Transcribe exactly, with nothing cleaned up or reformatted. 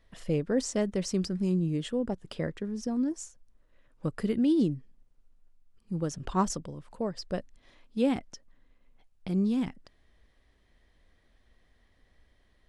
Faber said there seemed something unusual about the character of his illness. What could it mean? It was impossible, of course, but yet, and yet.